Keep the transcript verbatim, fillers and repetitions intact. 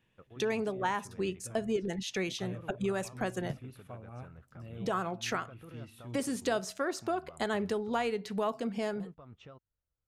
during the last weeks of the administration of U S President Donald Trump. This is Dove's first book, and I'm delighted to welcome him